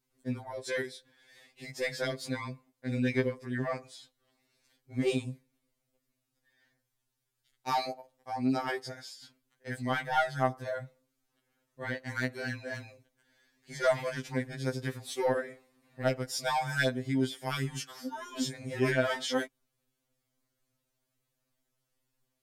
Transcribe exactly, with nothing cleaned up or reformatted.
in the World Series. He takes out Snell, and then they give up three runs. Me, I'm, I'm the eye test. If my guy's out there, right, and I and, and he's got one hundred twenty pitches, that's a different story, right? But Snell had, he was fine, he was cruising. He had yeah. like nine strikes.